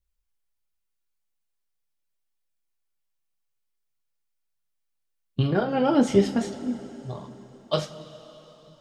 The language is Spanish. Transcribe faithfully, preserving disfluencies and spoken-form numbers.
No, no, no, sí es fácil. No. O